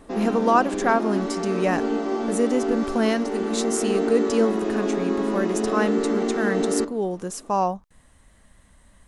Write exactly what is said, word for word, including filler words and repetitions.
We have a lot of traveling to do yet, as it has been planned that we shall see a good deal of the country before it is time to return to school this fall.